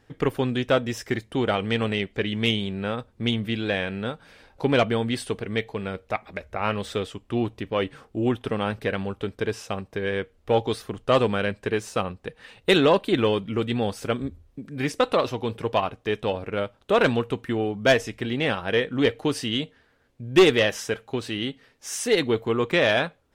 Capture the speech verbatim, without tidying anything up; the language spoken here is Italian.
profondità di scrittura, almeno nei, per i main, main villain, come l'abbiamo visto per me con ta- vabbè, Thanos su tutti, poi Ultron anche era molto interessante, poco sfruttato ma era interessante, e Loki lo, lo dimostra. Rispetto alla sua controparte, Thor, Thor è molto più basic, lineare, lui è così, deve essere così, segue quello che è,